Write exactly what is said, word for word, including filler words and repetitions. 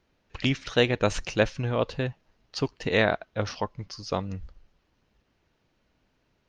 Briefträger das Kläffen hörte, zuckte er erschrocken zusammen.